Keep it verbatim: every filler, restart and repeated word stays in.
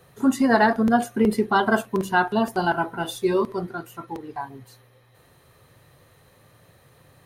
És considerat un dels principals responsables de la repressió contra els republicans.